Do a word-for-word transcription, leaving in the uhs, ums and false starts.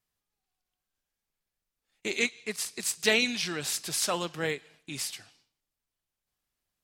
It, it, it's, it's dangerous to celebrate Easter.